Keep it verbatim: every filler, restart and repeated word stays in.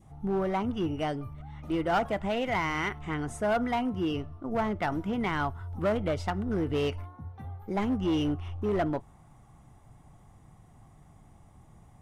mua láng giềng gần. Điều đó cho thấy là hàng xóm láng giềng nó quan trọng thế nào với đời sống người Việt. Láng giềng như là một